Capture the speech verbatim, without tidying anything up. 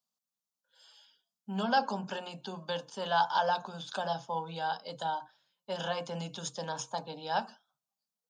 Nola konprenitu bertzela halako euskarafobia eta erraiten dituzten astakeriak?